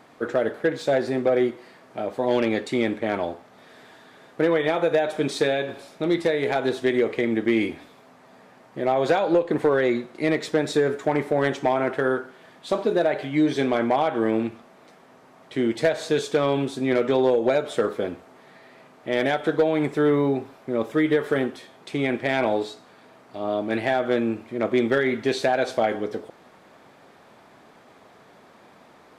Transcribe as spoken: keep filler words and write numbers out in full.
or try to criticize anybody uh, for owning a T N panel. But anyway, now that that's been said, let me tell you how this video came to be. You know, I was out looking for a inexpensive twenty-four inch monitor, something that I could use in my mod room to test systems and, you know, do a little web surfing. And after going through, you know, three different T N panels um, and having, you know, being very dissatisfied with the